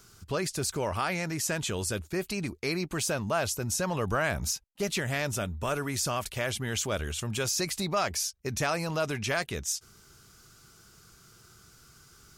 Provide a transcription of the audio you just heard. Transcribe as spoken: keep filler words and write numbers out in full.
Place to score high-end essentials at fifty to eighty percent less than similar brands. Get your hands on buttery soft cashmere sweaters from just sixty bucks, Italian leather jackets,